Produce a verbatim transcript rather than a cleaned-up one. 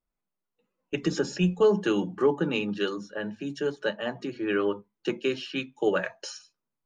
It is a sequel to "Broken Angels" and features the anti-hero Takeshi Kovacs.